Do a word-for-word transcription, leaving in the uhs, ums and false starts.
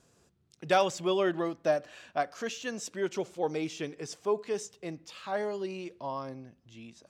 Dallas Willard wrote that uh, Christian spiritual formation is focused entirely on Jesus.